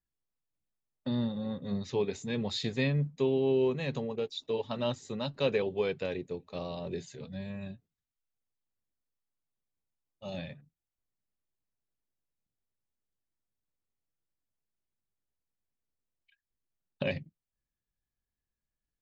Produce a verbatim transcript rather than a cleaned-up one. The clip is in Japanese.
うんうんうん、そうですね。もう自然とね、友達と話す中で覚えたりとかですよね。はい。はい。